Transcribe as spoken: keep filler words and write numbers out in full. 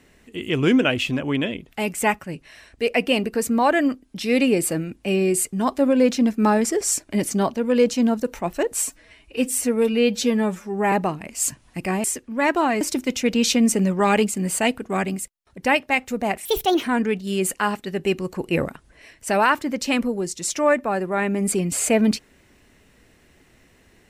illumination that we need. Exactly. But again, because modern Judaism is not the religion of Moses and it's not the religion of the prophets. It's the religion of rabbis. Okay, so rabbis, most of the traditions and the writings and the sacred writings date back to about fifteen hundred years after the biblical era. So after the temple was destroyed by the Romans in seventy